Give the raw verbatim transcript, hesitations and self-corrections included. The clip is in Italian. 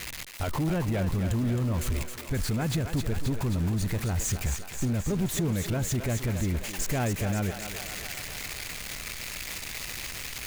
A cura di Anton Giulio Onofri. Personaggi a tu per tu con la musica classica. Una produzione Classica acca di Sky Canale.